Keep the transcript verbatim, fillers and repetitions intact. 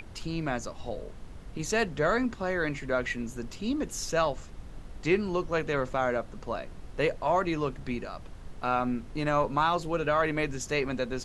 team as a whole. He said during player introductions, the team itself didn't look like they were fired up to play. They already looked beat up. Um, you know, Miles Wood had already made the statement that this